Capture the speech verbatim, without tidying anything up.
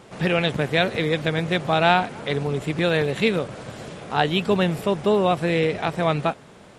pero en especial, evidentemente, para el municipio de El Ejido. Allí comenzó todo hace, hace